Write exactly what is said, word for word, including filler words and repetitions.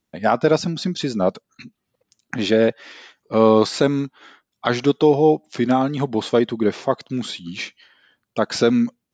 Já teda se musím přiznat, že uh, jsem až do toho finálního boss fightu, kde fakt musíš, tak jsem